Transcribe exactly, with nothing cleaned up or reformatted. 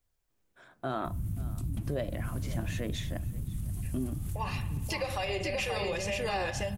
嗯，对，然后就想试一试。嗯，哇，这个行业真是我现在